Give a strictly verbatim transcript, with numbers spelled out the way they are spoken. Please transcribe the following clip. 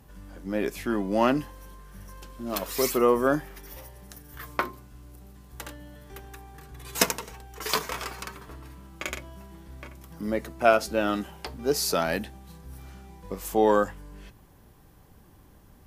I've made it through one. Now I'll flip it over. And make a pass down this side before